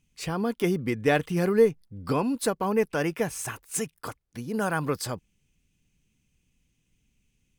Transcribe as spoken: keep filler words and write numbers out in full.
कक्षामा केही विद्यार्थीहरूले गम चपाउने तरिका साँच्चै कति नराम्रो छ।